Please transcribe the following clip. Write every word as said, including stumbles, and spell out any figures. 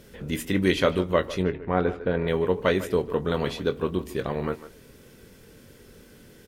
distribuie și aduc vaccinuri, mai ales că în Europa este o problemă și de producție la moment.